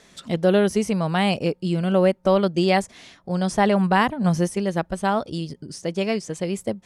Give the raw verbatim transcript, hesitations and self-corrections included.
Es dolorosísimo, mae, y uno lo ve todos los días. Uno sale a un bar, no sé si les ha pasado, y usted llega y usted se viste